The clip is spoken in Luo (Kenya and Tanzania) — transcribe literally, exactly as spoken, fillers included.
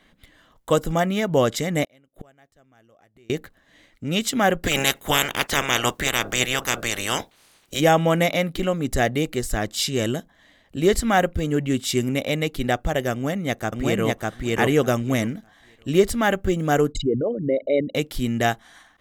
Koth manie boche ne en kwan atamalo adek, ng'ich mar pi ne kwan atamalo piero abiriyo gabiriyo, yamo ne en kilomita adek e saa achiel, liet mar piny odiechieng' ne en e kind apar gang'wen nyaka piero ariyo gang'wen, liet mar piny mar otieno ne en e kind